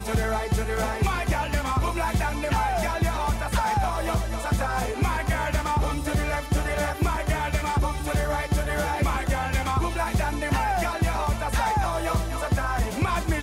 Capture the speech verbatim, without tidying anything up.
to the right, to the right. My girl, them a boom like that, them my girl, you out of sight. Oh, you so tight. My girl, them a boom to the left, to the left. My girl, them a boom to the right, to the right. My girl, them a boom like that, them my girl, you out of sight. Oh, you so tight. Mad me.